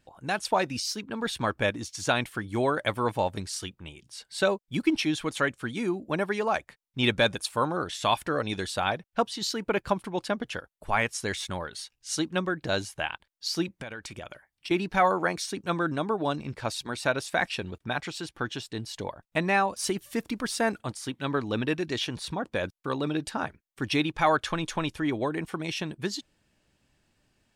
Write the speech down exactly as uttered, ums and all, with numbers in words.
And that's why the Sleep Number Smart Bed is designed for your ever-evolving sleep needs. So you can choose what's right for you whenever you like. Need a bed that's firmer or softer on either side? Helps you sleep at a comfortable temperature. Quiets their snores. Sleep Number does that. Sleep better together. J D Power ranks Sleep Number number one in customer satisfaction with mattresses purchased in-store. And now, save fifty percent on Sleep Number Limited Edition Smart Beds for a limited time. For J D Power twenty twenty-three award information, visit